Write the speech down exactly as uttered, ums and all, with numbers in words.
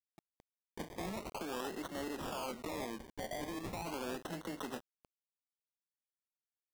The planet core is made of solid gold, but every traveler attempting to